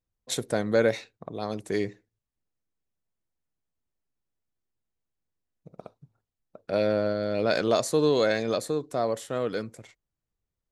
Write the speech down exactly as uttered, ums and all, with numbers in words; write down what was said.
الماتش بتاع امبارح ولا عملت ايه؟ آه لا، اللي اقصده يعني اللي اقصده بتاع برشلونة والانتر.